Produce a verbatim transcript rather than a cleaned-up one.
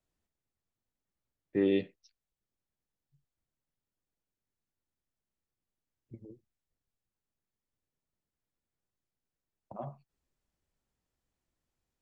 Sí. Ujú. Ah,